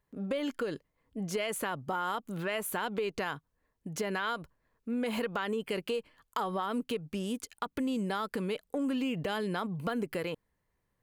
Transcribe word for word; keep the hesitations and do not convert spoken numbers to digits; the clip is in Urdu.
بالکل! جیسا باپ ویسا بیٹا۔ جناب، مہربانی کر کے عوام کے بیچ اپنی ناک میں انگلی ڈالنا بند کریں۔